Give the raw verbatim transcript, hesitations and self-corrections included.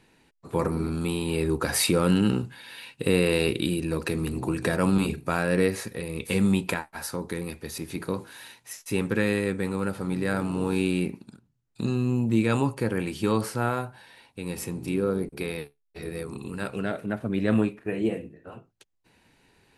por mi educación eh, y lo que me inculcaron mis padres, eh, en mi caso, que en específico, siempre vengo de una familia muy, mm, digamos que religiosa, en el sentido de que eh, de una, una, una familia muy creyente, ¿no?